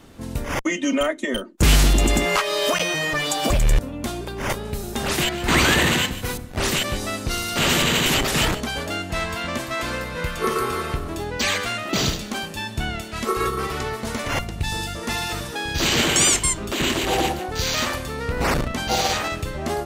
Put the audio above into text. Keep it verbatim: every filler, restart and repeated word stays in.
We do not care.